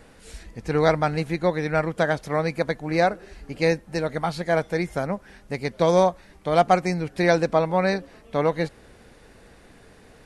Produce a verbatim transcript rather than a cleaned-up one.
Este lugar magnífico que tiene una ruta gastronómica peculiar y que es de lo que más se caracteriza, ¿no? De que todo, toda la parte industrial de Palmones, todo lo que es